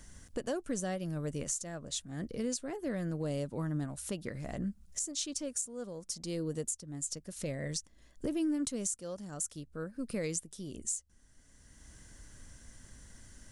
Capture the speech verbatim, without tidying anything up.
But though presiding over the establishment, it is rather in the way of ornamental figurehead, since she takes little to do with its domestic affairs, leaving them to a skilled housekeeper who carries the keys.